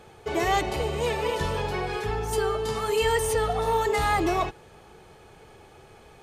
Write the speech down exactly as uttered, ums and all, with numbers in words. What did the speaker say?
だけそうよそうなの